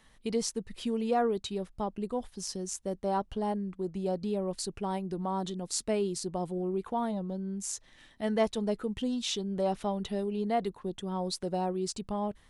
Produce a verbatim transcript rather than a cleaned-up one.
It is the peculiarity of public offices that they are planned with the idea of supplying the margin of space above all requirements, and that on their completion they are found wholly inadequate to house the various departments.